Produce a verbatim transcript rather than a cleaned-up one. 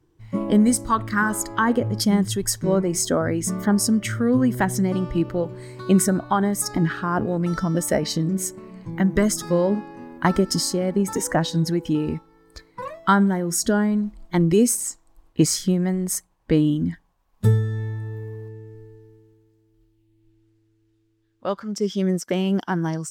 In this podcast, I get the chance to explore these stories from some truly fascinating people in some honest and heartwarming conversations. And best of all, I get to share these discussions with you. I'm Lael Stone, and this is Humans Being. Welcome to Humans Being. I'm Lael